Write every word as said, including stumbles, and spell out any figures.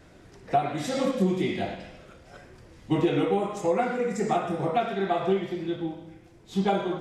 तार विषयवस्तु हूँ यहाँ गोटे लोक छड़ा कर बाध्य घटना चक्र बाध्य स्वीकार कर